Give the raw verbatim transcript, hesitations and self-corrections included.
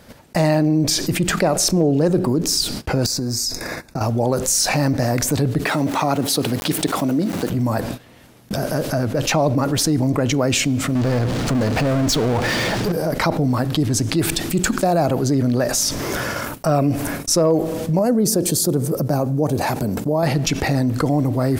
And if you took out small leather goods, purses, uh, wallets, handbags that had become part of sort of a gift economy that you might, uh, a, a child might receive on graduation from their, from their parents, or a couple might give as a gift, if you took that out, it was even less. Um, so my research is sort of about what had happened. Why had Japan gone away